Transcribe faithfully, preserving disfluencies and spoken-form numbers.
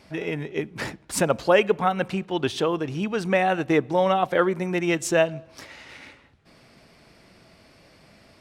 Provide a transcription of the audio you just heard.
and it sent a plague upon the people to show that he was mad that they had blown off everything that he had said.